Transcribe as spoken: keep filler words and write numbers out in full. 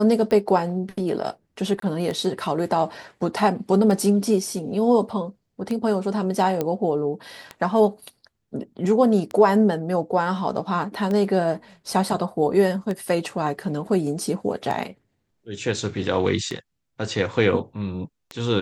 那个被关闭了，就是可能也是考虑到不太不那么经济性，因为我有朋我听朋友说他们家有个火炉，然后嗯如果你关门没有关好的话，它那个小小的火焰会飞出来，可能会引起火灾。对，确实比较危险，而且会有嗯，就是